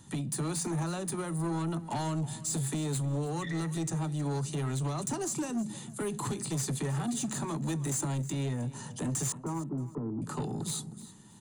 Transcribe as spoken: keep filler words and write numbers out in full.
speak to us, and hello to everyone on Sophia's ward. Lovely to have you all here as well. Tell us then, very quickly, Sophia, how did you come up with this idea then to start these daily calls?